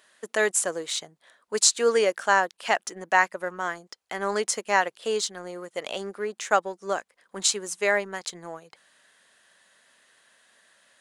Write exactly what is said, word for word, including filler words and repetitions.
The third solution, which Julia Cloud kept in the back of her mind and only took out occasionally with an angry, troubled look when she was very much annoyed.